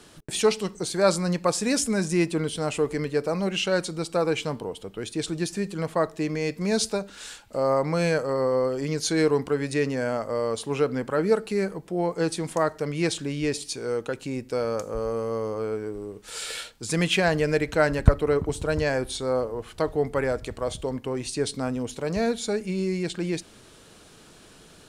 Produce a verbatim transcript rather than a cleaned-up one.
Все, что связано непосредственно с деятельностью нашего комитета, оно решается достаточно просто. То есть, если действительно факты имеют место, мы инициируем проведение служебной проверки по этим фактам. Если есть какие-то замечания, нарекания, которые устраняются в таком порядке простом, то, естественно, они устраняются. И если есть